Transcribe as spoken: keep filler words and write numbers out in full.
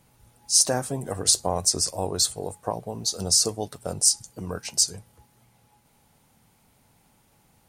Staffing a response is always full of problems in a civil defense emergency.